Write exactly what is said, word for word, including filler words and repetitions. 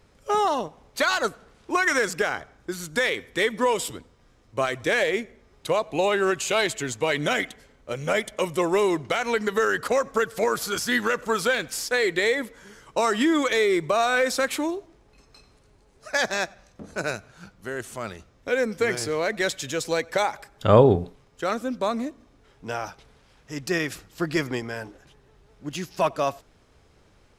Oh, Jonathan, look at this guy. This is Dave, Dave Grossman. By day, top lawyer at Shysters. By night, a knight of the road battling the very corporate forces he represents. Hey, Dave, are you a bisexual? Very funny. I didn't think right. so. I guessed you just like cock. Oh. Jonathan, bong hit? Nah. Hey, Dave, forgive me, man. Would you fuck off?